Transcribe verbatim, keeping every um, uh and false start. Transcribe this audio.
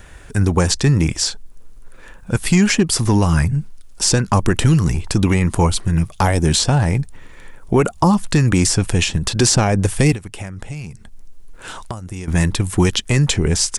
in the West Indies. A few ships of the line, sent opportunely to the reinforcement of either side, would often be sufficient to decide the fate of a campaign, on the event of which interests